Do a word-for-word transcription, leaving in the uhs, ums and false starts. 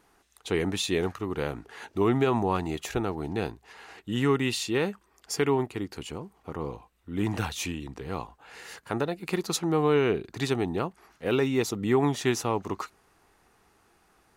저희 엠비씨 예능 프로그램 놀면 뭐하니에 출연하고 있는 이효리 씨의 새로운 캐릭터죠. 바로 린다 G인데요. 간단하게 캐릭터 설명을 드리자면요. 엘에이에서 미용실 사업으로 크...